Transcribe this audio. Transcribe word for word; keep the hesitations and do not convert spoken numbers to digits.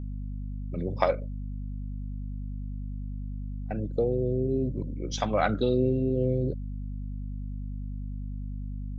Mình cũng phải, anh cứ xong rồi anh cứ